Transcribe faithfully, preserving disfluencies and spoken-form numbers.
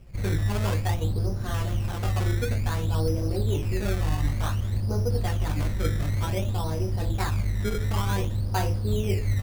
ถึงข้อหน่อยใจของคุณลูกค้านะคะว่าตอนนี้ผู้จัดการเรายังไม่อยู่ที่โรงแรมค่ะเมื่อผู้จัดการกลับมาถึงนะคะเรียบร้อยดิฉันจะรีบไปที่